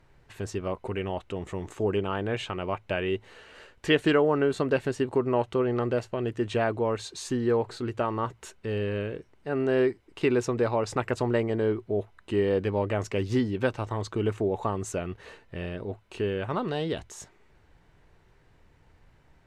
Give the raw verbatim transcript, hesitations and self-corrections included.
defensiva koordinatorn från fyrtionioers. Han har varit där i tre fyra år nu som defensiv koordinator. Innan dess var han lite Jaguars, Seahawks och lite annat. Eh, en eh, kille som det har snackats om länge nu, och eh, det var ganska givet att han skulle få chansen. Eh, och eh, han hamnade i Jets.